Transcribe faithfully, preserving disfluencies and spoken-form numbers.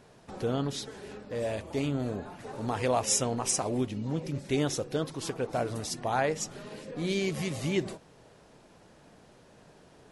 É, tem um, uma relação na saúde muito intensa, tanto com os secretários municipais, e vivido